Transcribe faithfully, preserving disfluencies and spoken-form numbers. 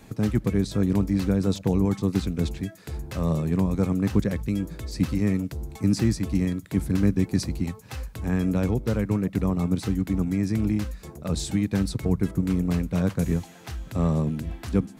Thank you, Paresh sir. You know, these guys are stalwarts of this industry. Uh, you know, अगर हमने कुछ acting सीखी है, इन इनसे ही सीखी है, इनकी फिल्में देख के सीखी हैं. And I hope that I don't let you down, Amir sir. You've been amazingly uh, sweet and supportive to me in my entire career. Um, जब